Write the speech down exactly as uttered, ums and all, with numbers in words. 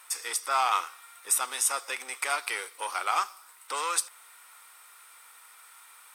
esta, esta mesa técnica que ojalá todo esto